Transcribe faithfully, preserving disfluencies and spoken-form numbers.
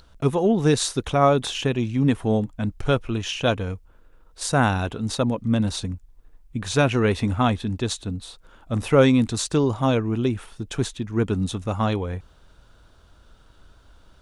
Over all this the clouds shed a uniform and purplish shadow, sad and somewhat menacing, exaggerating height and distance, and throwing into still higher relief the twisted ribbons of the highway.